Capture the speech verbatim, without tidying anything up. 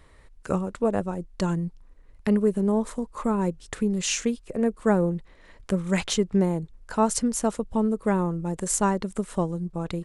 God, what have I done?" And with an awful cry, between a shriek and a groan, the wretched man cast himself upon the ground by the side of the fallen body.